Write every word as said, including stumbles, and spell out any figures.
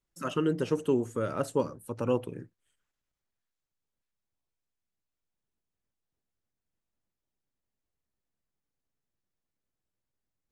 عشان انت شفته في أسوأ فتراته يعني.